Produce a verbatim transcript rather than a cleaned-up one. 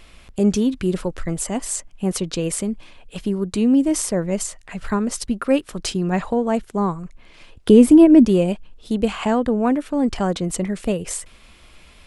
"Indeed, beautiful princess," answered Jason. "If you will do me this service, I promise to be grateful to you my whole life long." Gazing at Medea, he beheld a wonderful intelligence in her face.